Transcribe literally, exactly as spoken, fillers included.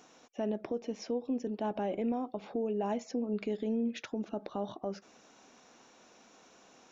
Seine Prozessoren sind dabei immer auf hohe Leistung und geringen Stromverbrauch ausgelegt.